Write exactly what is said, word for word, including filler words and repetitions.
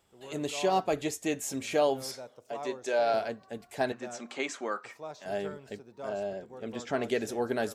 In the shop, I just did some shelves. I did. Uh, I, I kind of did some casework. I, I, uh, I'm just trying to get as organized